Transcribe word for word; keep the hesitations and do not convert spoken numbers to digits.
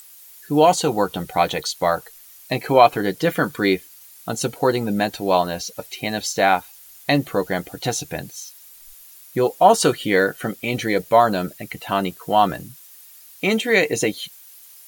who also worked on Project Spark and co-authored a different brief on supporting the mental wellness of TANF staff and program participants. You'll also hear from Andrea Barnum and Katani Kwaman. Andrea is a